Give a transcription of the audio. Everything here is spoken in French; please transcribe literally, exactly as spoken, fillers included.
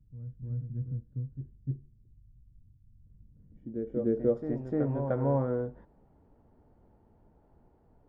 Ouais, ouais, je suis d'accord avec toi. Et- Je suis d'accord, c'est c'est notamment euh,